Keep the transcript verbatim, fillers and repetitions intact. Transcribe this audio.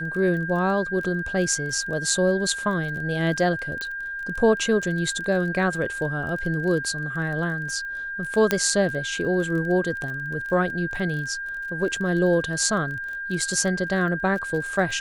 and grew in wild woodland places where the soil was fine and the air delicate. The poor children used to go and gather it for her up in the woods on the higher lands, and for this service she always rewarded them with bright new pennies, of which my lord her son used to send her down a bagful fresh